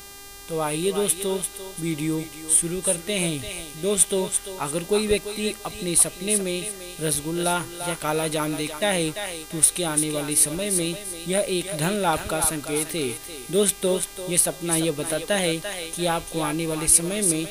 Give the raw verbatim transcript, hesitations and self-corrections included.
तो आइए दोस्तों वीडियो शुरू करते हैं। दोस्तों अगर कोई व्यक्ति अपने सपने में रसगुल्ला या काला जाम देखता है तो उसके आने वाले समय में यह एक धन लाभ का संकेत है। दोस्तों ये सपना यह बताता है कि आपको आने वाले समय में